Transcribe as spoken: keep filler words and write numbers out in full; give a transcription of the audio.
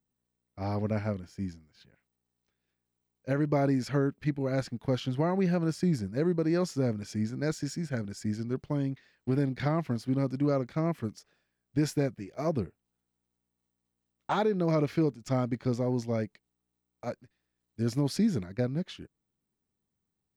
Ah, uh, we're not having a season this year. Everybody's hurt. People are asking questions. Why aren't we having a season? Everybody else is having a season. S E C's having a season. They're playing within conference. We don't have to do out of conference. This, that, the other. I didn't know how to feel at the time because I was like, I, there's no season. I got next year.